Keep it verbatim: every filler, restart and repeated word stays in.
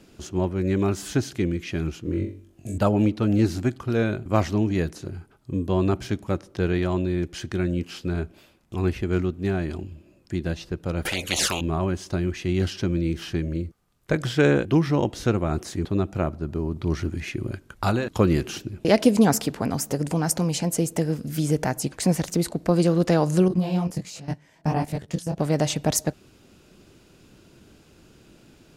rozmowy niemal z wszystkimi księżmi. Dało mi to niezwykle ważną wiedzę, bo na przykład te rejony przygraniczne, one się wyludniają. Widać, te parafiki są małe, stają się jeszcze mniejszymi. Także dużo obserwacji, to naprawdę był duży wysiłek, ale konieczny. Jakie wnioski płyną z tych dwunastu miesięcy i z tych wizytacji? Ksiądz arcybiskup powiedział tutaj o wyludniających się parafiach. Czy zapowiada się perspektywa?